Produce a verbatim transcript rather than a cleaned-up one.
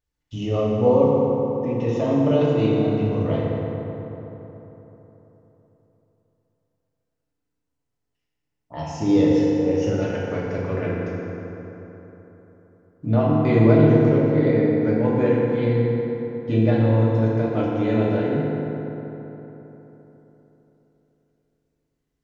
John Board, Pete Sampras y Andy Murray. Así es, esa es la respuesta correcta. No, y bueno, yo creo que podemos ver quién, quién ganó toda esta partida de batalla.